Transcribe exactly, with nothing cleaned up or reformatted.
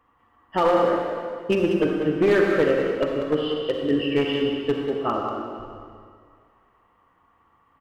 However, he was a severe critic of the Bush administration's fiscal policy.